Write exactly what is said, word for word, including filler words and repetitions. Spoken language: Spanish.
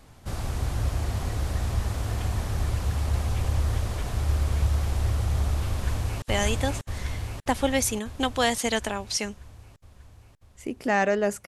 Pegaditos. Esta fue el vecino, no puede ser otra opción. Sí, claro, las